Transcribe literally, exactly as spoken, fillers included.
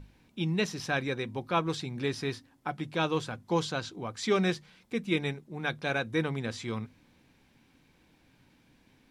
innecesaria de vocablos ingleses aplicados a cosas o acciones que tienen una clara denominación